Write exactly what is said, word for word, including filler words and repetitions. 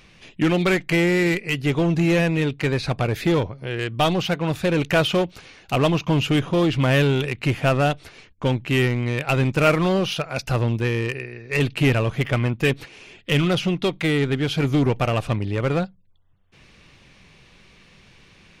Y un hombre que llegó un día en el que desapareció. Eh, vamos a conocer el caso. Hablamos con su hijo Ismael Quijada, con quien eh, adentrarnos hasta donde él quiera, lógicamente, en un asunto que debió ser duro para la familia, ¿verdad?